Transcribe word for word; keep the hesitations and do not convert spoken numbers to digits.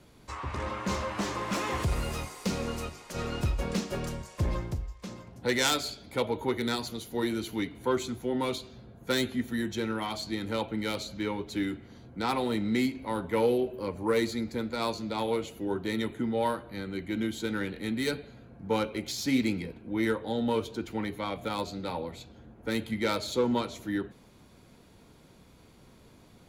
Hey guys, a couple of quick announcements for you this week. First and foremost, thank you for your generosity in helping us to be able to not only meet our goal of raising ten thousand dollars for Daniel Kumar and the Good News Center in India, but exceeding it. We are almost to twenty-five thousand dollars. Thank you guys so much for your